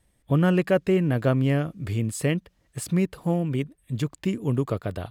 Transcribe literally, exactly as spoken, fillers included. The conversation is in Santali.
ᱚᱱᱟ ᱞᱮᱠᱟᱛᱮ ᱱᱟᱜᱟᱢᱤᱭᱟᱹ ᱵᱷᱤᱱᱥᱮᱱᱴ ᱥᱢᱤᱛᱷ ᱦᱚᱸ ᱢᱤᱫ ᱡᱩᱠᱛᱤᱭ ᱩᱰᱩᱠ ᱟᱠᱟᱫᱟ ᱾